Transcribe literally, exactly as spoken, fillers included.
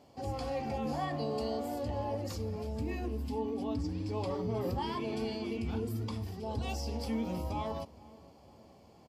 Mother will start to beautiful once you're her. Father will be pacing the floor. Listen to the fire.